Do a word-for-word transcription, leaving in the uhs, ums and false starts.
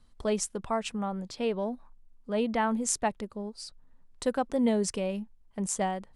placed the parchment on the table, laid down his spectacles, took up the nosegay, and said,